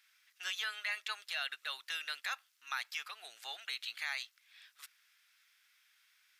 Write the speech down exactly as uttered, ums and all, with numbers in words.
Người dân đang trông chờ được đầu tư nâng cấp mà chưa có nguồn vốn để triển khai.